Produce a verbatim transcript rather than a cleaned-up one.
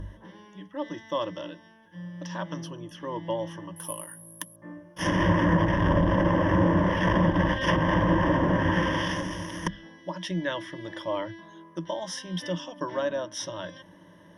You've probably thought about it. What happens when you throw a ball from a car? Watching now from the car, the ball seems to hover right outside.